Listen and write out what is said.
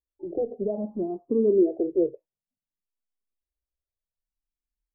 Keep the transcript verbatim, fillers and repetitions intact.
Guk irabazna astronomia kontuetan.